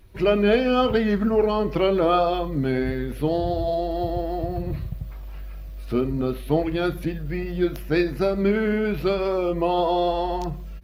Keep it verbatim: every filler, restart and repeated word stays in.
L'année arrive, nous rentre à la maison. Ce ne sont rien, Sylvie, ces amusements.